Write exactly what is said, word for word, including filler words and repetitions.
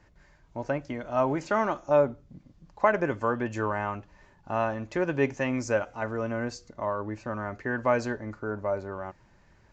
Well, thank you. Uh, we've thrown a, a, quite a bit of verbiage around, uh, and two of the big things that I've really noticed are we've thrown around Peer Advisor and Career Advisor around.